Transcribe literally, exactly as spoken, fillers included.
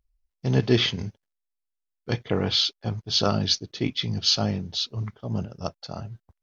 In addition, Beckerus emphasized the teaching of science, uncommon at that time.